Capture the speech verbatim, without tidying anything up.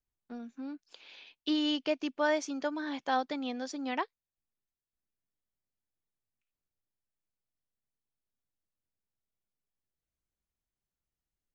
Ujú. ¿Y qué tipo de síntomas ha estado teniendo, señora?